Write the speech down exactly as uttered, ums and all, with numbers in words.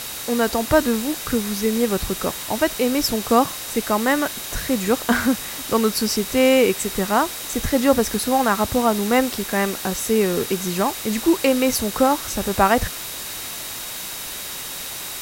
on n'attend pas de vous que vous aimiez votre corps. En fait, aimer son corps, c'est quand même très dur dans notre société, et cetera. C'est très dur parce que souvent on a un rapport à nous-mêmes qui est quand même assez euh, exigeant. Et du coup, aimer son corps, ça peut paraître